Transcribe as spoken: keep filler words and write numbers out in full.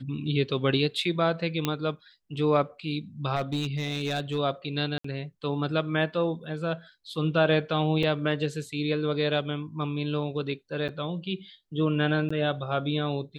ये तो बड़ी अच्छी बात है कि मतलब जो आपकी भाभी हैं या जो आपकी ननद है, तो मतलब मैं तो ऐसा सुनता रहता हूँ, या मैं जैसे सीरियल वगैरह में मम्मी लोगों को देखता रहता हूँ कि जो ननद या भाभियां होती